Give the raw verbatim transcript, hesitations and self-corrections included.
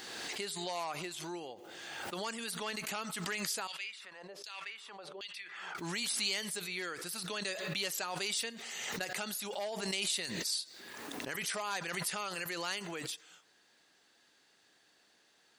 his law, his rule. The one who is going to come to bring salvation, and this salvation was going to reach the ends of the earth. This is going to be a salvation that comes to all the nations, and every tribe, and every tongue, and every language.